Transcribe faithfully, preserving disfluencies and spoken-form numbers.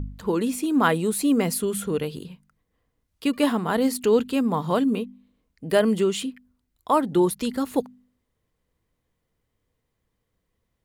थोड़ी सी मायूसी महसूस हो रही है क्योंकि हमारे स्टोर के माहौल में गर्मजोशी और दोस्ती का फुक